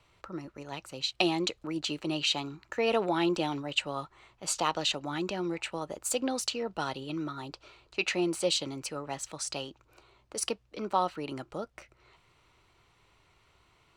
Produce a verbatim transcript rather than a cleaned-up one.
promote relaxation and rejuvenation. Create a wind-down ritual. Establish a wind-down ritual that signals to your body and mind to transition into a restful state. This could involve reading a book,